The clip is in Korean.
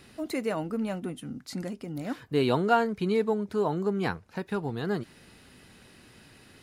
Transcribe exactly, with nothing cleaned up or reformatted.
봉투에 대한 언급량도 좀 증가했겠네요. 네, 연간 비닐봉투 언급량 살펴보면은